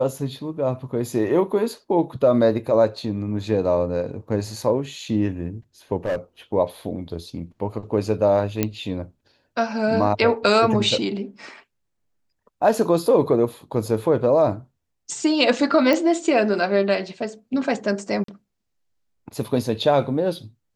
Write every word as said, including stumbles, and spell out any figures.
bastante lugar para conhecer. Eu conheço pouco da América Latina no geral, né? Eu conheço só o Chile, se for para, tipo, a fundo, assim. Pouca coisa da Argentina. Aham, Mas eu você tem amo o muita... Chile. Ah, você gostou quando, eu, fu- quando você foi para lá? Sim, eu fui começo desse ano, na verdade. Faz, não faz tanto tempo. Você ficou em Santiago mesmo?